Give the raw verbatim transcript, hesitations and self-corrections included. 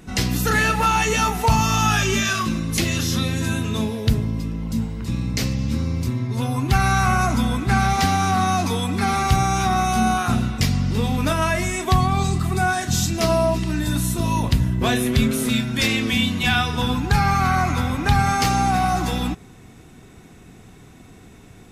Взрывая воем тишину. Луна, луна, луна, луна и волк в ночном лесу. Возьми к себе меня, луна.